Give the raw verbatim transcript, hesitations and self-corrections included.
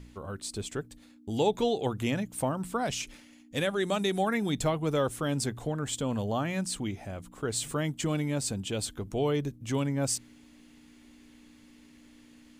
Arts District. Local, organic, farm fresh. And every Monday morning, we talk with our friends at Cornerstone Alliance. We have Chris Frank joining us and Jessica Boyd joining us.